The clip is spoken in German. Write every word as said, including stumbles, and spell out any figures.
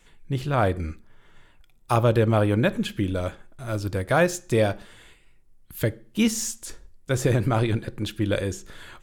nicht leiden. Aber der Marionettenspieler, also der Geist, der vergisst, dass er ein Marionettenspieler ist